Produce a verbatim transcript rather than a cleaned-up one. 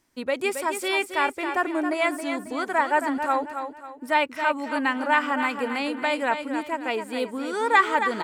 बेबायदि सासे कारपेन्टार मोननाया जोबोद रागा जोंथाव, जाय खाबुगोनां राहा नागिरनाय बायग्राफोरनि थाखाय जेबो राहा दोना।